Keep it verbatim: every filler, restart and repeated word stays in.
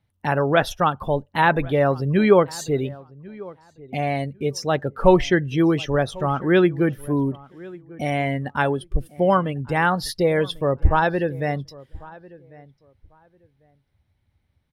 at a restaurant called Abigail's in New York City, and it's like a kosher Jewish restaurant, really good food, and I was performing downstairs for a private event,